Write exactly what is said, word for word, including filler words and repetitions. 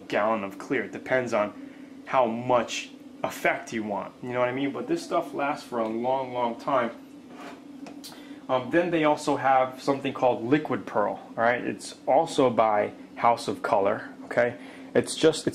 gallon of clear. It depends on how much effect you want, you know what I mean? But this stuff lasts for a long, long time. Um, then they also have something called Liquid Pearl, all right? It's also by House of Color, okay? It's just, it's